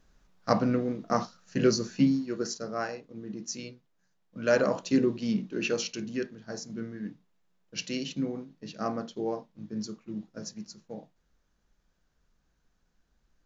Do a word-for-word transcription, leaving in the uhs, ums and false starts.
habe nun, ach, Philosophie, Juristerei und Medizin und leider auch Theologie durchaus studiert mit heißem Bemühen. Da stehe ich nun, ich armer Tor, und bin so klug als wie zuvor.